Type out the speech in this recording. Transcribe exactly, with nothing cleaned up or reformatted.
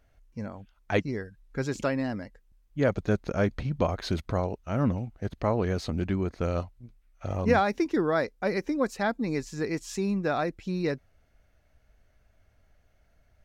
you know, I, here because it's dynamic. Yeah, but that the I P box is probably, I don't know, it probably has something to do with... Uh, um, yeah, I think you're right. I, I think what's happening is, is it's seeing the I P at